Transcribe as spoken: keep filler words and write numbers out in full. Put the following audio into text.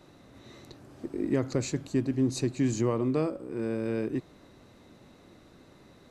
Yaklaşık yedi bin sekiz yüz civarında e,